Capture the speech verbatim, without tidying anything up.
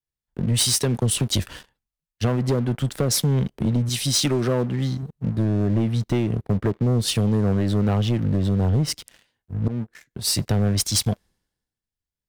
du système constructif. J'ai envie de dire, de toute façon, il est difficile aujourd'hui de l'éviter complètement si on est dans des zones argiles ou des zones à risque. Donc, c'est un investissement